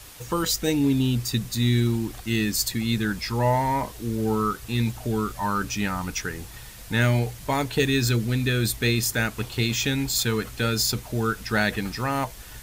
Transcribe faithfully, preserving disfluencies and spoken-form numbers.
The first thing we need to do is to either draw or import our geometry. Now, Bobcat is a Windows-based application, so it does support drag and drop.